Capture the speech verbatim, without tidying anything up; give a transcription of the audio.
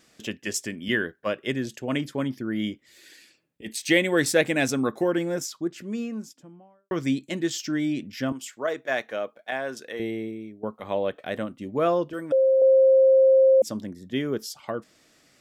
such a distant year, but it is twenty twenty-three. It's January second as I'm recording this, which means tomorrow the industry jumps right back up. As a workaholic, I don't do well during the something to do. It's hard